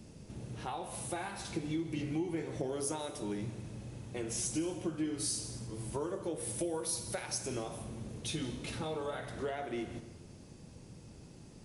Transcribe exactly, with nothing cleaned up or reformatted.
How fast can you be moving horizontally and still produce vertical force fast enough to counteract gravity